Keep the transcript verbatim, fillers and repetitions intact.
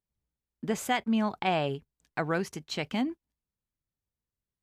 The set meal A, a roasted chicken.